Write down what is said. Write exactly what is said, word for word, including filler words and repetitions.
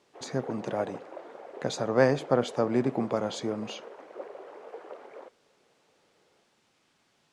l'equivalència contrari, que serveix per establir-hi comparacions.